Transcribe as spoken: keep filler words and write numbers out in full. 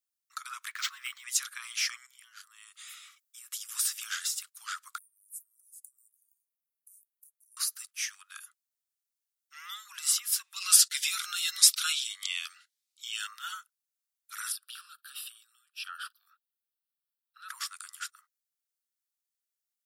когда прикосновение ветерка еще нежное, и от его свежести кожа покрывается. Просто чудо. Но у лисицы было скверное настроение, и она разбила кофейную чашку. Нарочно, конечно.